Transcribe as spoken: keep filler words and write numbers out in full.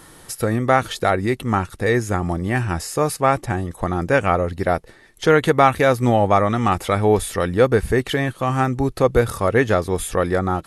تا این بخش در یک مقطع زمانی حساس و تعیین کننده قرار گیرد، چرا که برخی از نوآوران مطرح استرالیا به فکر این خواهند بود تا به خارج از استرالیا نقل